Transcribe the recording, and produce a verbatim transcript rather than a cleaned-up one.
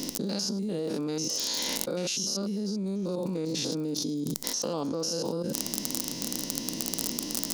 nessa ideia, mas eu acho que só resumindo realmente também que, sei lá, meu